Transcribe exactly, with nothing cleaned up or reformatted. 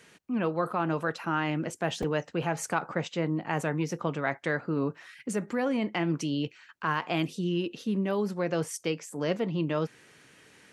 you know, work on over time, especially with, we have Scott Christian as our musical director, who is a brilliant M D, uh, and he he knows where those stakes live, and he knows